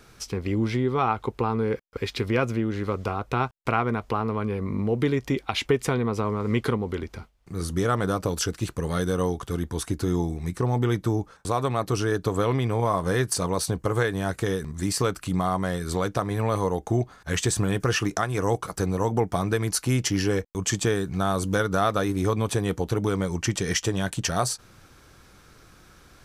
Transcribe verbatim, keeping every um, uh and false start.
využíva a ako plánuje ešte viac využívať dáta práve na plánovanie mobility a špeciálne ma zaujíma mikromobilita. Zbierame dáta od všetkých providerov, ktorí poskytujú mikromobilitu. Vzhľadom na to, že je to veľmi nová vec a vlastne prvé nejaké výsledky máme z leta minulého roku a ešte sme neprešli ani rok a ten rok bol pandemický, čiže určite na zber dát a ich vyhodnotenie potrebujeme určite ešte nejaký čas.